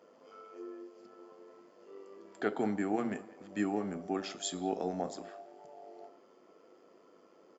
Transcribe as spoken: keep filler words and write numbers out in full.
В каком биоме в биоме больше всего алмазов?